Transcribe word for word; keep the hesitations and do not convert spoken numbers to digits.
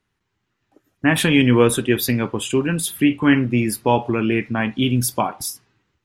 National University of Singapore students frequent these popular late-night eating spots.